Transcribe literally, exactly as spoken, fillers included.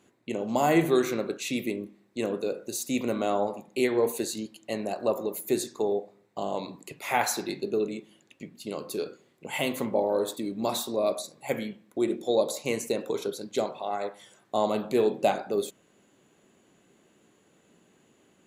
you know, my version of achieving, you know, the, the Stephen Amell, the aerophysique, and that level of physical um, capacity, the ability to, you know, to you know, hang from bars, do muscle-ups, heavy weighted pull-ups, handstand push-ups, and jump high, um, and build that those